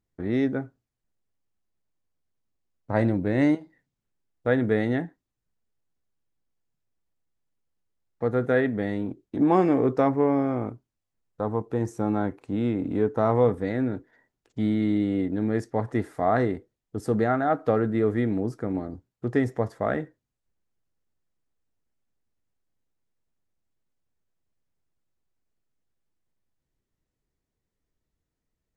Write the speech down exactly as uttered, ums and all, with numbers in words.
Vida. Tá indo bem? Tá indo bem, né? Pode estar aí bem. E, mano, eu tava, tava pensando aqui e eu tava vendo que no meu Spotify eu sou bem aleatório de ouvir música, mano. Tu tem Spotify?